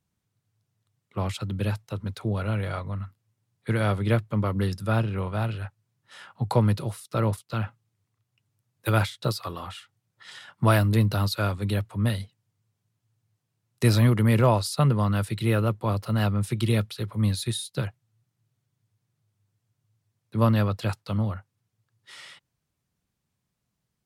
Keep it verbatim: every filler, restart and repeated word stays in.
Lars hade berättat med tårar i ögonen. Hur övergreppen bara blivit värre och värre. Och kommit oftare och oftare. Det värsta, sa Lars, var ändå inte hans övergrepp på mig. Det som gjorde mig rasande var när jag fick reda på att han även förgrep sig på min syster. Det var när jag var tretton år.